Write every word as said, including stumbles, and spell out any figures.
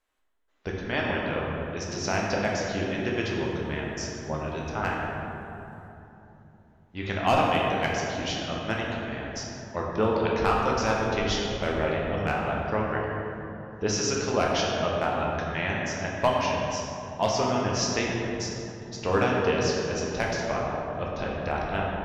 The command window is designed to execute individual commands one at a time. You can automate the execution of many commands or build a complex application by writing a MATLAB program. This is a collection of MATLAB commands and functions, also known as statements, stored on disk as a text file of type .m.